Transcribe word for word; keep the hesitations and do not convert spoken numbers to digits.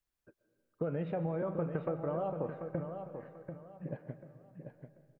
Pô, nem chamou eu quando você foi pra lá, pô?